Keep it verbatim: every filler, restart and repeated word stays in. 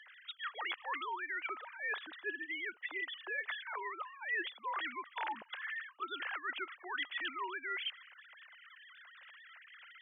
with an average of forty-two milliliters.